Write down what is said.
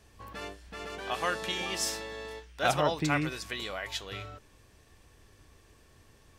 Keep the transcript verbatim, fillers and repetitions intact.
A heart piece. That's about all the time for this video, actually.